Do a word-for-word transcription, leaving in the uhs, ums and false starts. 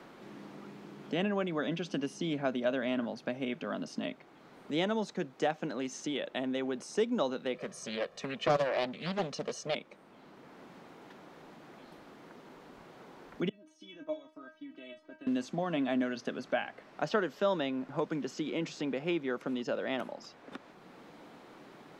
Dan and Woody were interested to see how the other animals behaved around the snake. The animals could definitely see it, and they would signal that they could see it to each other and even to the snake. We didn't see the boa for a few days, but then this morning I noticed it was back. I started filming, hoping to see interesting behavior from these other animals.